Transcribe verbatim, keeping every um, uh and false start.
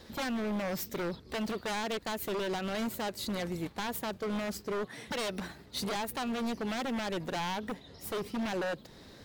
Anul nostru, pentru că are casele la noi în sat și ne-a vizitat satul nostru, trebuie. Și de asta am venit cu mare, mare drag să-i fim alături.